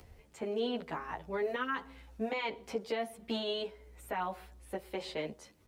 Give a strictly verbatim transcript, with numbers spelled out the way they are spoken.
to need God. We're not meant to just be self-sufficient